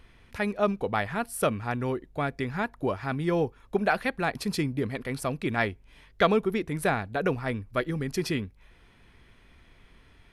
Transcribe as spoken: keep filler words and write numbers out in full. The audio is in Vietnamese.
Thanh âm của bài hát Sẩm Hà Nội qua tiếng hát của Hà My O cũng đã khép lại chương trình Điểm hẹn cánh sóng kỳ này. Cảm ơn quý vị thính giả đã đồng hành và yêu mến chương trình.